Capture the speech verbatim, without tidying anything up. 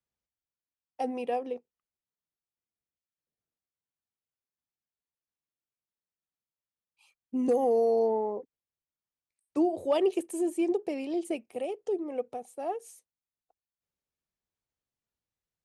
Admirable. No. Tú, Juan, ¿y qué estás haciendo? Pedirle el secreto y me lo pasas.